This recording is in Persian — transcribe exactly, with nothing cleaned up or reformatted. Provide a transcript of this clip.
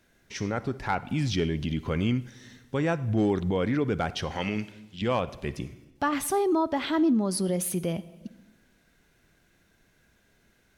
خشونت و تبعیض جلوگیری کنیم، باید بردباری رو به بچه هامون یاد بدیم. بحثای ما به همین موضوع رسیده.